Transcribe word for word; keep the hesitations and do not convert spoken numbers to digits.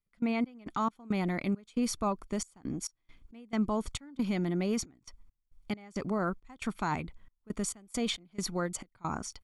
commanding and awful manner in which he spoke this sentence made them both turn to him in amazement, and as it were petrified with the sensation his words had caused.